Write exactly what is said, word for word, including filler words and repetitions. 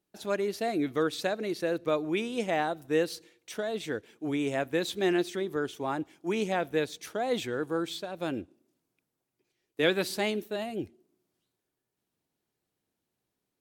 That's what he's saying. In verse seven, he says, but we have this treasure. We have this ministry, verse one. We have this treasure, verse seven. They're the same thing.